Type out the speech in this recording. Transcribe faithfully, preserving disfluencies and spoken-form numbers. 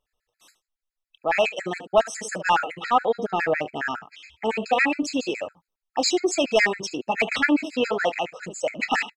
right? And like, what's this about? And how old am I right now? And I guarantee you, I shouldn't say guarantee, but I kind of feel like I could say that.